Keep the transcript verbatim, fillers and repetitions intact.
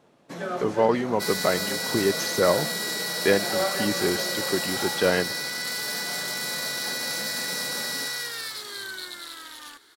The volume of the binucleate cell then increases to produce a giant